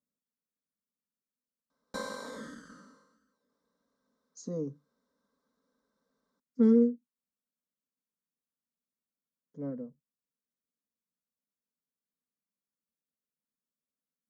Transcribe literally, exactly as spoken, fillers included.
Sí. Mm, claro.